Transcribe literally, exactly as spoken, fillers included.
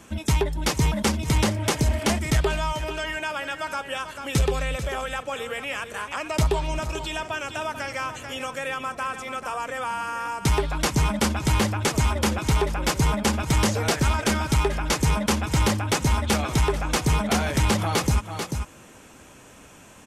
Me tiré para el bajo mundo y una vaina pa' capiar. Miré por el espejo y la poli venía atrás. Andaba con una trucha y la pana estaba cargada. Y no quería matar si no estaba arrebatada.